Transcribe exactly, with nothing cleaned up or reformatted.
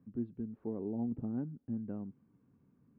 Brisbane for a long time, and um,